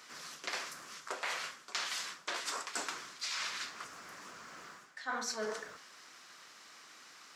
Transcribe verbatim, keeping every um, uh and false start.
Comes with